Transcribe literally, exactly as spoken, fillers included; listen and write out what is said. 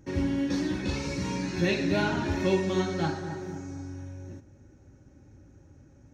Thank God for my life.